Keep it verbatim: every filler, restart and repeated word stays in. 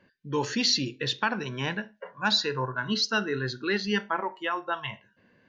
D'ofici espardenyer, va ser organista de l'església parroquial d'Amer.